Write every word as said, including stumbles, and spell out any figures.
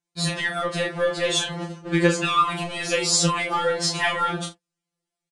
Using your rotate rotation, because now we can use a Sony R X camera.